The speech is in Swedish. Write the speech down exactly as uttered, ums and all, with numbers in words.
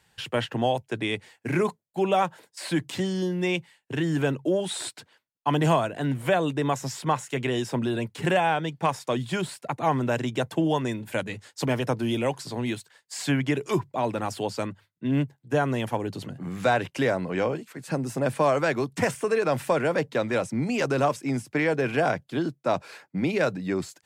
körsbärstomater, det är rucola, zucchini, riven ost. Ja, men ni hör, en väldig massa smaskiga grejer som blir en krämig pasta. Just att använda rigatonin, Freddy, som jag vet att du gillar också, som just suger upp all den här såsen. Mm, den är en favorit hos mig. Verkligen, och jag gick faktiskt händelserna i förväg och testade redan förra veckan deras medelhavsinspirerade räkgryta med just